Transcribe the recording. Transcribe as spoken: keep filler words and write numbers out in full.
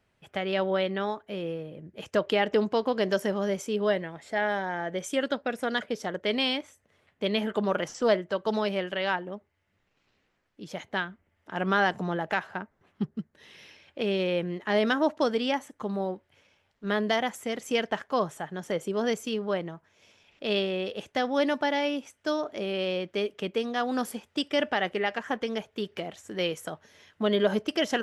Estaría bueno eh, estoquearte un poco, que entonces vos decís, bueno, ya de ciertos personajes ya lo tenés, tenés como resuelto cómo es el regalo y ya está, armada como la caja. Em, además vos podrías como mandar a hacer ciertas cosas, no sé, si vos decís, bueno, eh, está bueno para esto eh, te- que tenga unos stickers para que la caja tenga stickers de eso. Bueno, y los stickers ya